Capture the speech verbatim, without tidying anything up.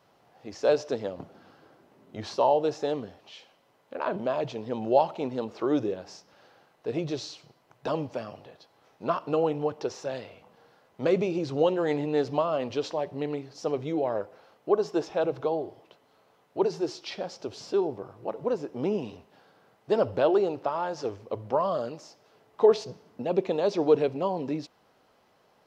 He says to him, you saw this image. And I imagine him walking him through this, that he just dumbfounded, not knowing what to say. Maybe he's wondering in his mind, just like maybe some of you are, what is this head of gold? What is this chest of silver? What, what does it mean? Then a belly and thighs of, of bronze. Of course, Nebuchadnezzar would have known these.